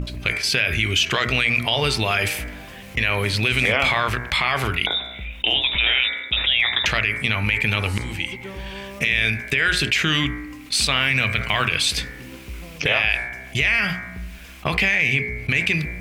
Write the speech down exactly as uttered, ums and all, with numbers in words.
Like I said, he was struggling all his life. You know, he's living yeah. in par- poverty. Try to, you know, make another movie. And there's a true sign of an artist that, yeah, yeah okay, he making